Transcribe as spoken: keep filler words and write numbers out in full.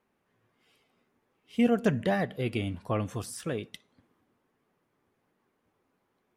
Here are the Dad Again column for Slate.